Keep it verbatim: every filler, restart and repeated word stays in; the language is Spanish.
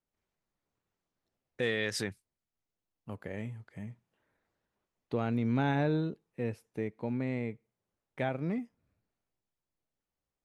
Eh, sí. Ok, ok. ¿Tu animal, este, come carne?